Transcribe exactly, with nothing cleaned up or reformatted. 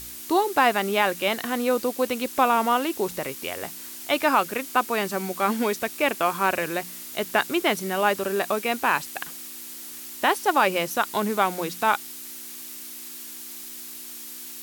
Tuon päivän jälkeen hän joutuu kuitenkin palaamaan likusteritielle, eikä Hagrid tapojensa mukaan muista kertoa Harrylle, että miten sinne laiturille oikein päästään. Tässä vaiheessa on hyvä muistaa,